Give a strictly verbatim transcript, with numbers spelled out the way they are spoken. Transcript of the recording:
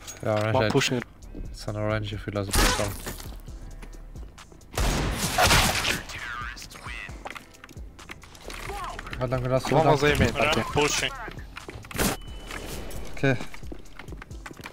Ja, orange. One pushing it. It's an orange if he does a push down. How long last one? One was aiming. Pushing. Okay.